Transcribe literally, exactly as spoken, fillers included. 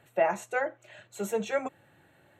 faster. So since you're